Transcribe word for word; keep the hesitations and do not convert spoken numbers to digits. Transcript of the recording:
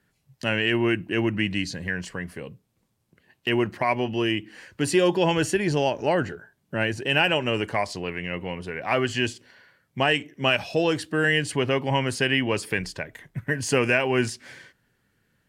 I mean, it would it would be decent here in Springfield. It would probably, but see, Oklahoma City is a lot larger, right? And I don't know the cost of living in Oklahoma City. I was just my my whole experience with Oklahoma City was FinTech, so that was